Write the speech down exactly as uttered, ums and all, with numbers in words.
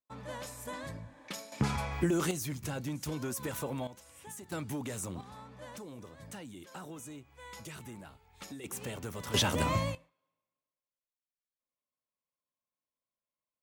Le résultat d'une tondeuse performante, c'est un beau gazon. Tondre, tailler, arroser, Gardena, l'expert de votre jardin.